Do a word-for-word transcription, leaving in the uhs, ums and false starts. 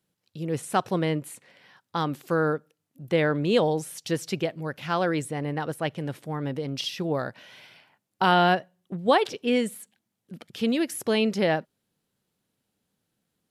you know, supplements um, for their meals just to get more calories in. And that was like in the form of Ensure. Uh, what is, can you explain to